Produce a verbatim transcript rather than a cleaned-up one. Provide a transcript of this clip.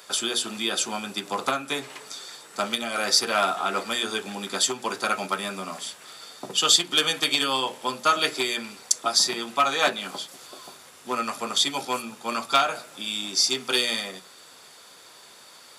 La ciudad es un día sumamente importante. También agradecer a, a los medios de comunicación por estar acompañándonos. Yo simplemente quiero contarles que hace un par de años, bueno, nos conocimos con, con Oscar y siempre